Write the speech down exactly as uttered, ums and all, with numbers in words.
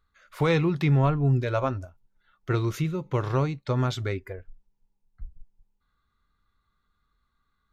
Fue el último álbum de la banda, producido por Roy Thomas Baker.